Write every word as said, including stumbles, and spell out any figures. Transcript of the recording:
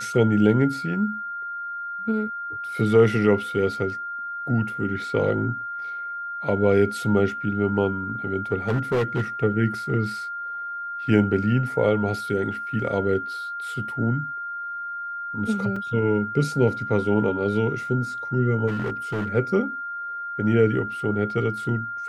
extra in die Länge ziehen. Hm. Für solche Jobs wäre es halt gut, würde ich sagen. Aber jetzt zum Beispiel, wenn man eventuell handwerklich unterwegs ist, hier in Berlin vor allem, hast du ja eigentlich viel Arbeit zu tun. Und es kommt Mhm. so ein bisschen auf die Person an. Also ich finde es cool, wenn man die Option hätte. Wenn jeder die Option hätte dazu,